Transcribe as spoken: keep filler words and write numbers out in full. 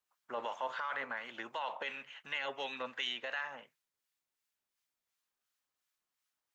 เราบอกคร่าวๆได้ไหมหรือบอกเป็นแนววงดนตรีก็ได้